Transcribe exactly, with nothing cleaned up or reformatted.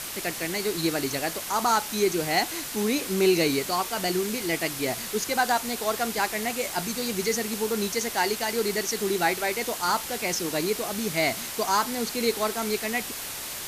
से कट करना है जो ये वाली जगह। तो अब आपकी ये जो है पूरी मिल गई है, तो आपका बैलून भी लटक गया है। उसके बाद आपने एक और काम क्या करना है कि अभी तो ये विजय सर की फोटो नीचे से काली काली और इधर से थोड़ी वाइट वाइट है, तो आपका कैसे होगा, ये तो अभी है, तो आपने उसके लिए एक और काम ये करना है,